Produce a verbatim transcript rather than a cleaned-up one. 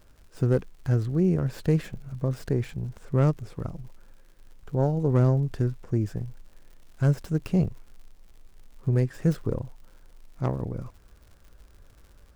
so that as we are station above station throughout this realm, to all the realm 'tis pleasing, as to the king, who makes his will our will.